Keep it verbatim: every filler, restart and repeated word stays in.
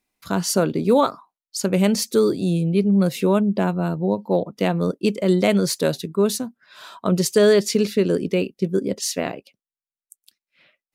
frasolgte jord, så ved hans død i nitten fjorten, der var Vorgård dermed et af landets største godser. Om det stadig er tilfældet i dag, det ved jeg desværre ikke.